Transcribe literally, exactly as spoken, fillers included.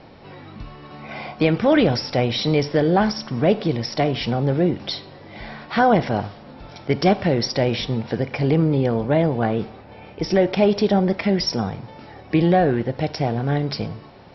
The Emporios station is the last regular station on the route. However, the depot station for the Kalimniel Railway is located on the coastline, below the Petela mountain.